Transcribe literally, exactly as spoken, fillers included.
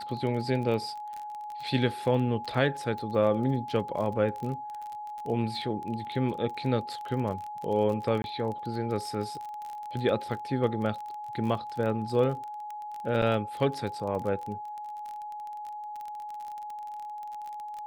Diskussion gesehen, dass viele Frauen nur Teilzeit oder Minijob arbeiten, um sich um die Küm äh, Kinder zu kümmern. Und da habe ich auch gesehen, dass es für die attraktiver gemacht, gemacht werden soll, ähm, Vollzeit zu arbeiten.